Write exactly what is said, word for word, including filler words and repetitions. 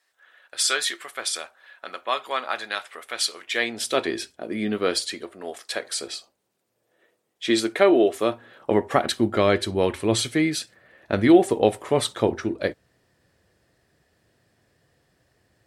Associate Professor and the Bhagwan Adinath Professor of Jain Studies at the University of North Texas. She is the co-author of A Practical Guide to World Philosophies and the author of Cross-Cultural Ex-